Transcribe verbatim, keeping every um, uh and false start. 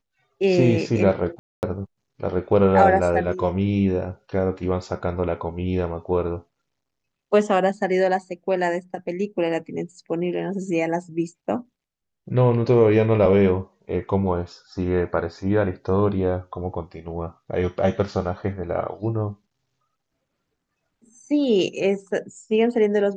Sí, Eh, sí, la en- recuerdo. La recuerdo la, Ahora ha la de la salido, comida, claro que iban sacando la comida, me acuerdo. pues ahora ha salido la secuela de esta película y la tienes disponible, no sé si ya la has visto. No, no todavía no la veo. Eh, ¿cómo es? ¿Sigue parecida a la historia? ¿Cómo continúa? ¿Hay, hay personajes de la uno? Sí, es, siguen saliendo los